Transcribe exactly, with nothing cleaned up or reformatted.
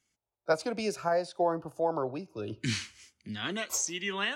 That's going to be his highest scoring performer weekly. No, not CeeDee Lamb.